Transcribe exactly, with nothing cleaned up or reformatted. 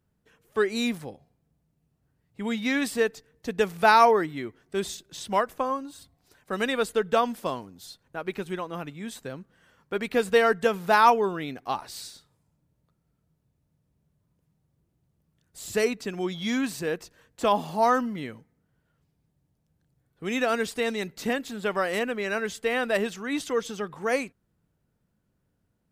for evil. He will use it to devour you. Those smartphones, for many of us, they're dumb phones. Not because we don't know how to use them, but because they are devouring us. Satan will use it to harm you. We need to understand the intentions of our enemy and understand that his resources are great.